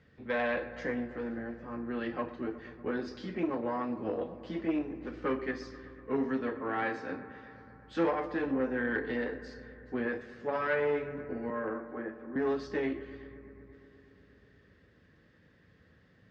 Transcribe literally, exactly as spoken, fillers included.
that training for the marathon really helped with was keeping a long goal, keeping the focus over the horizon. So often, whether it's with flying or with real estate,